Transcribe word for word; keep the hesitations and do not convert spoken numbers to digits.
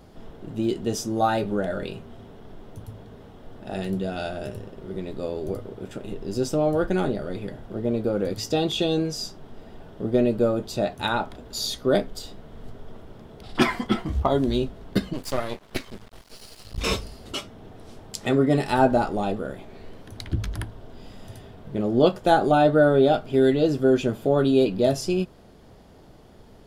the this library. And uh, we're gonna go, which one, is this the one we're working on? Yeah, right here. We're gonna go to extensions. We're gonna go to app script. Pardon me. Sorry. And we're gonna add that library. We're gonna look that library up. Here it is, version forty-eight Gessie.